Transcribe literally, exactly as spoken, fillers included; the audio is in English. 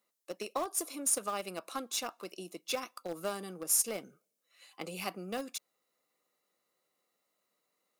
but the odds of him surviving a punch-up with either Jack or Vernon were slim, and he had no